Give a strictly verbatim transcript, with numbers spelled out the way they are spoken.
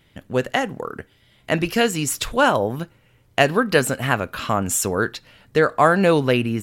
with Edward. And because he's twelve, Edward doesn't have a consort. There are no ladies